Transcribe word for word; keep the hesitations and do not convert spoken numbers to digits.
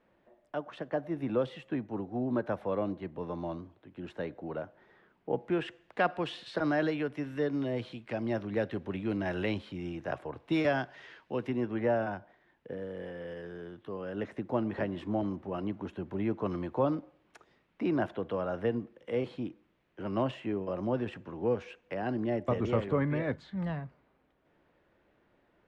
άκουσα κάτι δηλώσεις του Υπουργού Μεταφορών και Υποδομών, του κ. Σταϊκούρα, ο οποίος κάπως σαν να έλεγε ότι δεν έχει καμιά δουλειά του Υπουργείου να ελέγχει τα φορτία, ότι είναι η δουλειά ε, των ελεκτικών μηχανισμών που ανήκουν στο Υπουργείο Οικονομικών. Τι είναι αυτό τώρα, δεν έχει γνώση ο αρμόδιος υπουργός εάν μια εταιρεία... Πάντως αυτό οποία... είναι έτσι. Ναι.